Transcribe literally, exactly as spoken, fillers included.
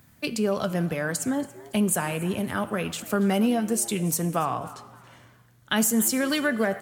A great deal of embarrassment, anxiety, and outrage for many of the students involved. I sincerely regret